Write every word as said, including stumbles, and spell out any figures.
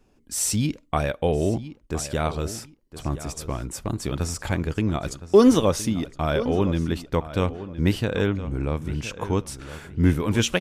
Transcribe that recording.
C I O des Jahres zweitausendzweiundzwanzig. Und das ist kein geringer als unserer C I O, nämlich Doktor Michael Müller-Wünsch, kurz Müwe. Und wir sprechen